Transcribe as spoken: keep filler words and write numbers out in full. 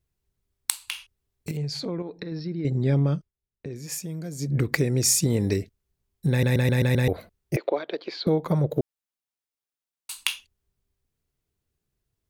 Ensolo ezirya ennyama ezisinga zidduka emisinde nayo ekwata kisooka mu ku